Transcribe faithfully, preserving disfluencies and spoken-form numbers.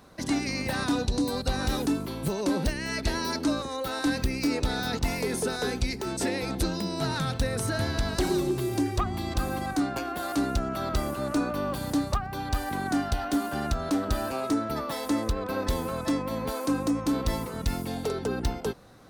De algodão, vou regar com lágrimas de sangue sem tua atenção.